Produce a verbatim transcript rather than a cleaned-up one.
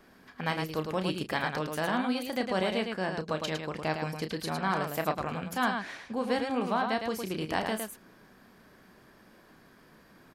Analistul politic Anatol Țăranu este de părere că, după ce Curtea Constituțională se va pronunța, guvernul va avea posibilitatea să